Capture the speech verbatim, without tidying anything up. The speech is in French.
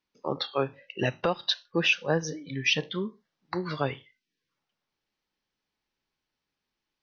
entre la porte cauchoise et le château Bouvreuil.